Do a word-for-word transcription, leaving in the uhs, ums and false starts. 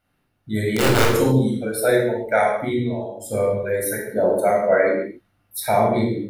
爺爺好鍾意去西貢甲邊岸上里食油炸鬼炒麵